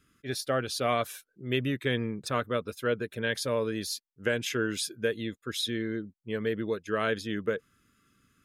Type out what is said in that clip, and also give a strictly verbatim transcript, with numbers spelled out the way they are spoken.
To start us off, maybe you can talk about the thread that connects all these ventures that you've pursued, you know, maybe what drives you, but